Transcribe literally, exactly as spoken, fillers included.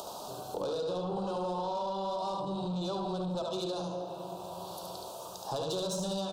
ويذرون وراءهم يوما ثقيلا. هل جلسنا